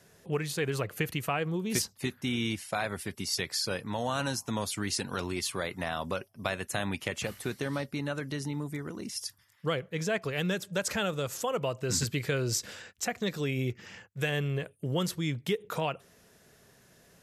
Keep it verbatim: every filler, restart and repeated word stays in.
What did you say? There's like fifty-five movies? fifty-five or fifty-six. Uh, Moana's the most recent release right now, but by the time we catch up to it, there might be another Disney movie released. Right, exactly. And that's that's kind of the fun about this, mm-hmm. is because technically then once we get caught